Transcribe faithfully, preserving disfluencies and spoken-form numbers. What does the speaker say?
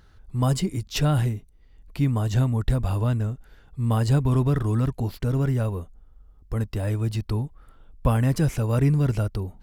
माझी इच्छा आहे की माझ्या मोठ्या भावानं माझ्याबरोबर रोलरकोस्टरवर यावं, पण त्याऐवजी तो पाण्याच्या सवारींवर जातो.